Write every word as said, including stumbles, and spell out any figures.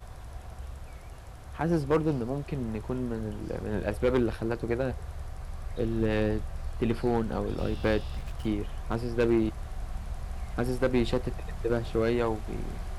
حاسس برضو ان ممكن يكون من من الاسباب اللي خلته كده التليفون او الايباد كتير. حاسس ده بي حاسس ده بيشتت الانتباه شويه وبي